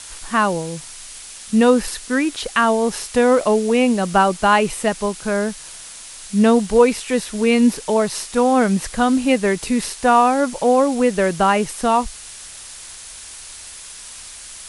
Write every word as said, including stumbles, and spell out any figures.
Howl. No screech owl stir a wing about thy sepulchre. No boisterous winds or storms come hither to starve or wither thy soft